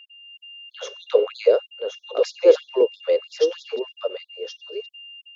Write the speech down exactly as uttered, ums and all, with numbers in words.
Nascut a Hongria, nascut als seus desenvolupament i seus desenvolupament i estudis